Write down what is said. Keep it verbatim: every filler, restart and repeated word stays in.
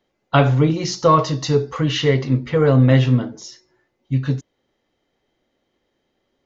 I've really started to appreciate imperial measurements. You could